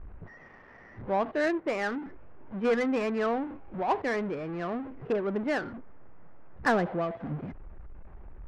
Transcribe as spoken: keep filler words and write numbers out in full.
Walter and Sam, Jim and Daniel, Walter and Daniel, Caleb and Jim. I like Walter and Daniel.